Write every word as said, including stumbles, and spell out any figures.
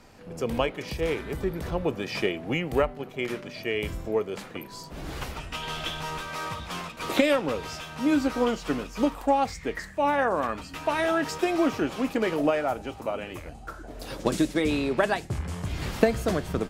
It's a mica shade. If they didn't come with this shade, we replicated the shade for this piece. Cameras, musical instruments, lacrosse sticks, firearms, fire extinguishers. We can make a light out of just about anything. One, two, three, red light. Thanks so much for the